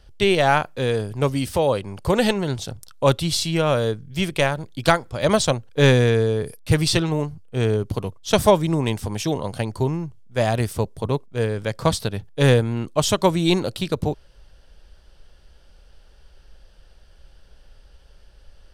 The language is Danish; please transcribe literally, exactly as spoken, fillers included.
det er, øh, når vi får en kundehenvendelse, og de siger, øh, vi vil gerne i gang på Amazon, øh, kan vi sælge nogle øh, produkter? Så får vi nogle information omkring kunden. Hvad er det for produkt? Øh, hvad koster det? Øh, og så går vi ind og kigger på,